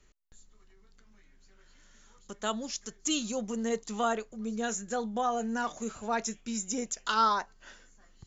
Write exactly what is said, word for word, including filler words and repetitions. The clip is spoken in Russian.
потому что ты ебаная тварь у меня задолбала нахуй хватит пиздеть а